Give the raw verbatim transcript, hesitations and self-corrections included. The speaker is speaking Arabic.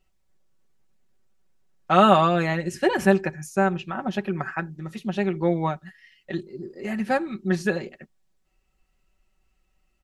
اه اه يعني فرقه سالكه، تحسها مش معاها مشاكل مع حد، مفيش مشاكل جوه ال- يعني فاهم، مش زي